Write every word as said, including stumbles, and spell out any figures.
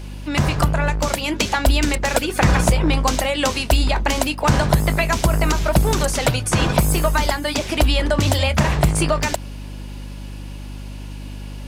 Me fui contra la corriente y también me perdí, fracasé, me encontré, lo viví y aprendí. Cuando te pega fuerte, más profundo es el beat, sí. Sigo bailando y escribiendo mis letras, sigo cantando.